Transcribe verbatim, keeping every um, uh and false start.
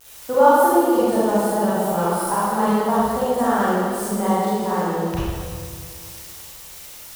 Rwy'n i gyda dros yr wythnos ac mae'n bachgen da sy'n edrych arni.